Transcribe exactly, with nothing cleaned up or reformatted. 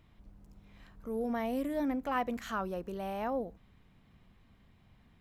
รู้ไหมเรื่องนั้นกลายเป็นข่าวใหญ่ไปแล้ว